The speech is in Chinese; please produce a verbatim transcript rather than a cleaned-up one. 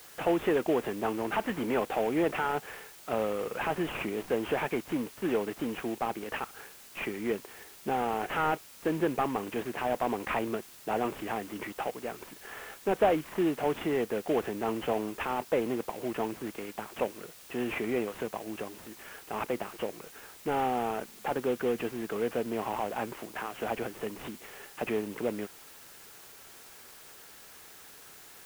偷窃的过程当中，他自己没有偷，因为他呃他是学生，所以他可以进自由的进出巴别塔学院。那他真正帮忙就是他要帮忙开门，然后让其他人进去偷这样子。那在一次偷窃的过程当中，他被那个保护装置给打中了，就是学院有设保护装置，然后他被打中了。那他的哥哥就是葛瑞芬没有好好的安抚他，所以他就很生气，他觉得你根本没有。